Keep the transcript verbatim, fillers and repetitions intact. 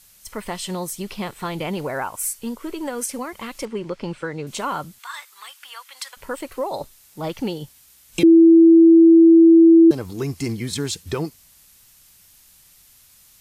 Professionals you can't find anywhere else, including those who aren't actively looking for a new job, but might be open to the perfect role, like me. Of LinkedIn users don't